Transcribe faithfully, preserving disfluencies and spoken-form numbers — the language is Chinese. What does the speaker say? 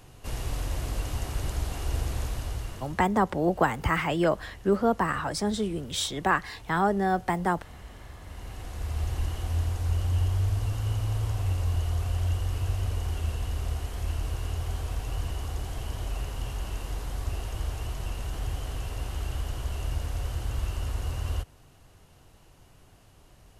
搬到博物馆，它还有如何把好像是陨石吧，然后呢搬到